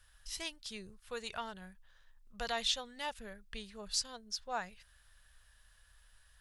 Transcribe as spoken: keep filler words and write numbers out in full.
Thank you for the honor, but I shall never be your son's wife."